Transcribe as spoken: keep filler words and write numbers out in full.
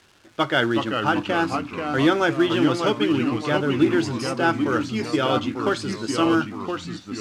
Buckeye Region Buckeye podcast. Region podcast. Our Young Life region was hoping we could gather leaders and staff for a few theology courses this summer.